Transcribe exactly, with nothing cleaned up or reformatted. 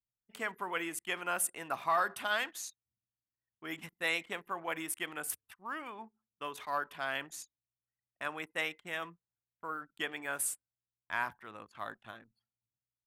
thank him for what he has given us in the hard times. We thank him for what he's given us through those hard times. And we thank him for giving us after those hard times.